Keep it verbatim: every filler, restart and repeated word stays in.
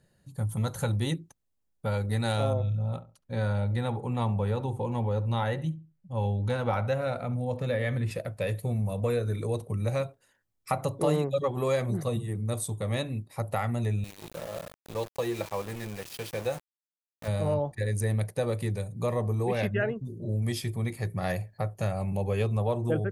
كان في مدخل بيت. فجينا اه. آه، جينا قلنا هنبيضه، فقلنا بيضناه عادي. او جينا بعدها قام هو طلع يعمل الشقه بتاعتهم، بيض الاوض كلها. حتى الطي امم. جرب اللي هو يعمل طي بنفسه كمان، حتى عمل ال- اللي هو الطي اللي حوالين الشاشه ده. آه اه. كانت زي مكتبه كده، جرب اللي هو مشيت يعمله يعني. ومشيت ونجحت معاه حتى اما بيضنا ده برضه.